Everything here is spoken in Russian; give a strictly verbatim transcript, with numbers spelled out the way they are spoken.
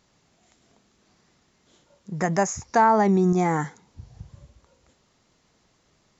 да достала меня